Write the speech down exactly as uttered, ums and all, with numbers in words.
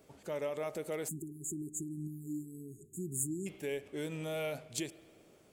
care arată care sunt cele mai chibzuite în